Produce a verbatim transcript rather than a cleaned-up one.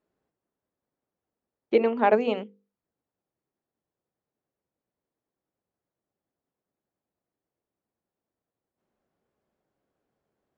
¿Tiene un jardín?